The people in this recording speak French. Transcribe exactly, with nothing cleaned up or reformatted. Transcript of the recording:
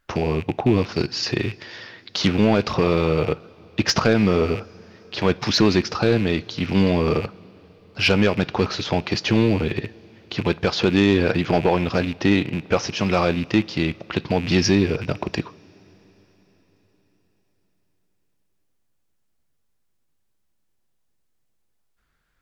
pour euh, beaucoup, hein, c'est qui vont être euh, extrêmes, euh, qui vont être poussés aux extrêmes et qui vont euh, jamais remettre quoi que ce soit en question et qui vont être persuadés, euh, ils vont avoir une réalité, une perception de la réalité qui est complètement biaisée euh, d'un côté, quoi.